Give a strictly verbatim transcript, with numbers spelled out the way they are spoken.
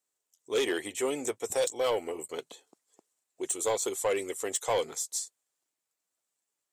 Later, he joined the Pathet Lao movement, which was also fighting the French colonists.